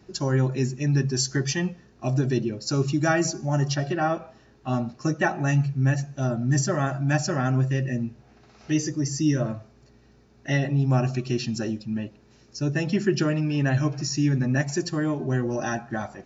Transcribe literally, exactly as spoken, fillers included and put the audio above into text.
tutorial is in the description of the video. So if you guys want to check it out, um, click that link, mess, uh, mess, around, mess around with it, and basically see uh, any modifications that you can make. So thank you for joining me, and I hope to see you in the next tutorial where we'll add graphics.